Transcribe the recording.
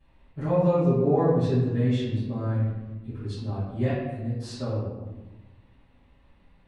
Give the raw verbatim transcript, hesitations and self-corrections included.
But although the war was in the nation's mind, it was not yet in its soul.